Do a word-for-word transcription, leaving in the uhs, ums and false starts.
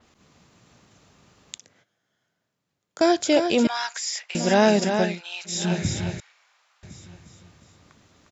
Катя и Макс играют в больницу.